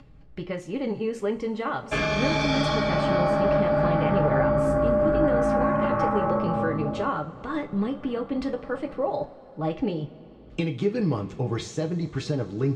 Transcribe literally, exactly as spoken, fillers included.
Because you didn't use LinkedIn Jobs. Real-time professionals you can't find anywhere else, including those who aren't actively looking for a new job, but might be open to the perfect role, like me. In a given month, over seventy percent of LinkedIn